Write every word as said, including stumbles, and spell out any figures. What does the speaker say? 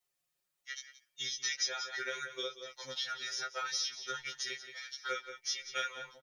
Il déclare que l'album contient des apparitions d'invités, comme Tim Ballon,